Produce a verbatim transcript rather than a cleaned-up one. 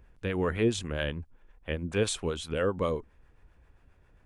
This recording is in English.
They were his men, and this was their boat.